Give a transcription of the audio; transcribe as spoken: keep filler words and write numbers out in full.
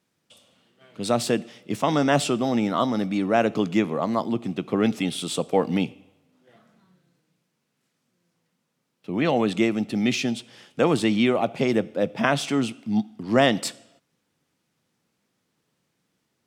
Because I said, if I'm a Macedonian, I'm going to be a radical giver. I'm not looking to Corinthians to support me. So we always gave into missions. There was a year I paid a, a pastor's rent.